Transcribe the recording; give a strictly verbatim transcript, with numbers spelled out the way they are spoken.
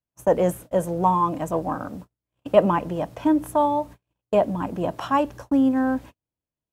that is as long as a worm. It might be a pencil, it might be a pipe cleaner,